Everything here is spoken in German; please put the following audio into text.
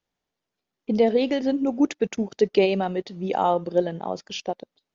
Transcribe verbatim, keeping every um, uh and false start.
In der Regel sind nur gut betuchte Gamer mit V R-Brillen ausgestattet.